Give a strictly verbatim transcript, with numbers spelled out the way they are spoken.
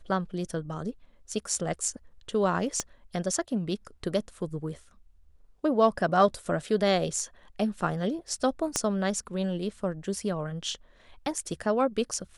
plump little body, six legs, two eyes, and a sucking beak to get food with. We walk about for a few days, and finally stop on some nice green leaf or juicy orange, and stick our beaks